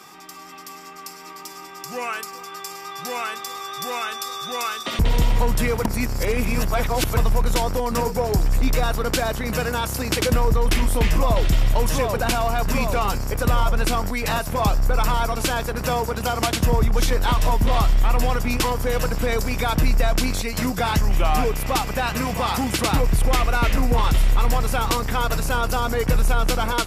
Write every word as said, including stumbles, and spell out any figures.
Run, run, run, run. Oh dear, what is he? Hey, he was like, oh, motherfuckers all throwing no rolls. You guys with a bad dream better not sleep. Take a nose, those do some blow. Oh shit, what the hell have we done? It's alive and it's hungry as fuck. Better hide all the snacks at the door, but it's out of my control. You a shit out of luck. I don't wanna be unfair, but the pair we got beat that weak shit you got. Good spot without new box. Who's right? Good squad without nuance. I don't wanna sound unkind, but the sounds I make are the sounds of the hounds.